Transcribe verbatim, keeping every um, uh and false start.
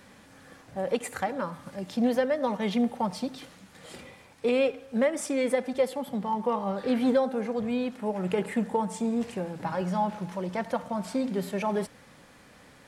euh, extrême euh, qui nous amène dans le régime quantique. Et même si les applications ne sont pas encore euh, évidentes aujourd'hui pour le calcul quantique, euh, par exemple, ou pour les capteurs quantiques de ce genre de